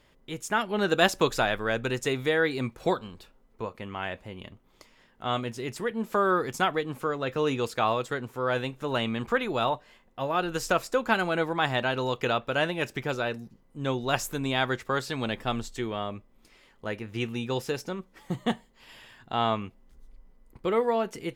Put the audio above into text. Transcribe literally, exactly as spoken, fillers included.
it's not one of the best books I ever read, but it's a very important book in my opinion. Um, it's it's written for, it's not written for like a legal scholar, it's written for, I think, the layman pretty well. A lot of the stuff still kind of went over my head. I had to look it up, but I think that's because I know less than the average person when it comes to, um, like, the legal system. um, but overall, it's, it,